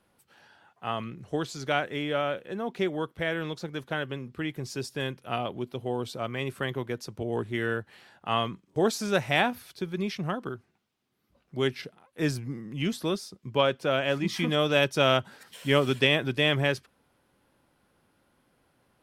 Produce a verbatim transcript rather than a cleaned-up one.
Um, horse has got a uh, an okay work pattern. Looks like they've kind of been pretty consistent uh, with the horse. Uh, Manny Franco gets aboard here. Um, horse is a half to Venetian Harbor, which is useless, but uh, at least you know that uh, you know the dam the dam has